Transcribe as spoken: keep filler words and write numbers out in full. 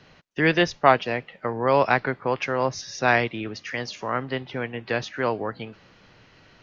Through this project, a rural agricultural society was transformed into an industrial working group.